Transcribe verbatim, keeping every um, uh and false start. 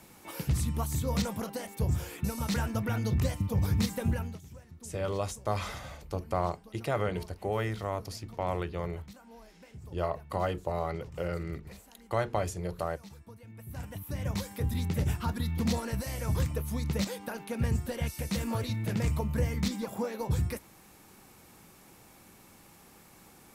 Si passò, no protetto, no mä blando blando detto, niiden blando suelto. Sellaista tota, ikävöin yhtä koiraa tosi paljon ja kaipaan, öm, kaipaisin jotain.